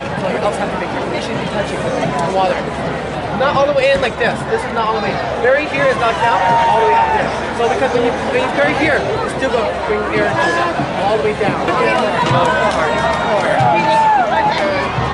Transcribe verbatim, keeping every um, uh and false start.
So you also have to make sure fish should be touching the water. Not all the way in like this. This is not all the way. Very here is not count, all the way out there. So because when you when you very here, you still go bring the air all the way down.